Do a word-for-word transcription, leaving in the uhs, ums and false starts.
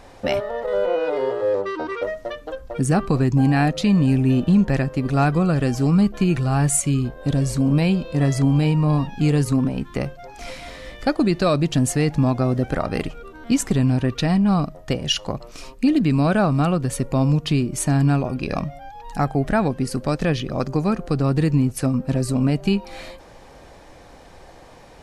Zapovedni način ili imperativ glagola razumeti glasi razumej, razumejmo i razumejte. Kako bi to običan svet mogao da proveri? Iskreno rečeno, teško. Ili bi morao malo da se pomuči sa analogijom. Ako u pravopisu potraži odgovor pod odrednicom razumeti,